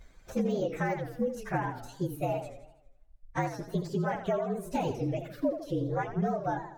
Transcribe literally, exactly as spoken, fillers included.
To me, a kind of witchcraft, he said. I should think you might go on the stage and make a fortune like Norma.